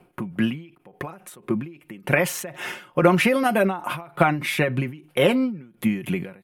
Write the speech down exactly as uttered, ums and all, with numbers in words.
publik på plats och publikt intresse. Och de skillnaderna har kanske blivit ännu tydligare